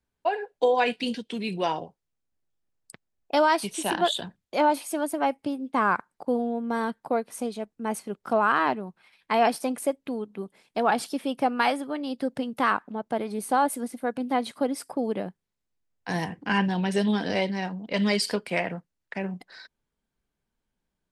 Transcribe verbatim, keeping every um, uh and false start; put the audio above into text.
Ou ou aí pinto tudo igual? O Eu acho que que que você se vo- acha? eu acho que se você vai pintar com uma cor que seja mais pro claro, aí eu acho que tem que ser tudo. Eu acho que fica mais bonito pintar uma parede só se você for pintar de cor escura. É. Ah, não, mas eu não, é, não, é não é isso que eu quero. Quero